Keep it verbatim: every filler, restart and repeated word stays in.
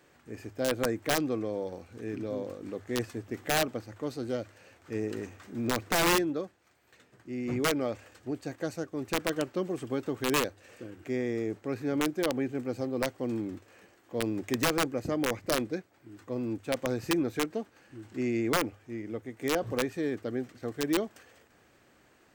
eh, se está erradicando lo, eh, lo, lo que es este, carpa, esas cosas ya eh, no está habiendo. Y bueno, muchas casas con chapa de cartón, por supuesto agujereas, claro. que próximamente vamos a ir reemplazándolas con, con que ya reemplazamos bastante, mm. con chapas de zinc, ¿no es cierto? Mm. Y bueno, y lo que queda por ahí se, también se agujereó.